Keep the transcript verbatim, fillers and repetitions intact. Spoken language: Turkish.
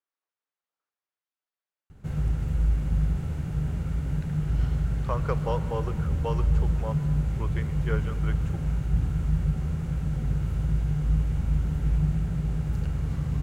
Kanka ba balık, balık çok mantıklı. Protein ihtiyacını direkt çok